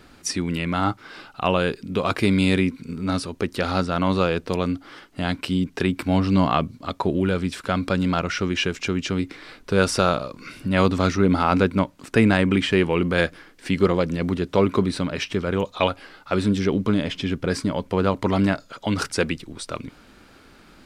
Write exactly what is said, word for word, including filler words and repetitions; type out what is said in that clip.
nemá, ale do akej miery nás opäť ťahá za nos a je to len nejaký trik možno, a ako uľaviť v kampani Marošovi Šefčovičovi, to ja sa neodvážujem hádať. No v tej najbližšej voľbe figurovať nebude, toľko by som ešte veril, ale aby som ti že úplne ešte že presne odpovedal, podľa mňa on chce byť ústavný.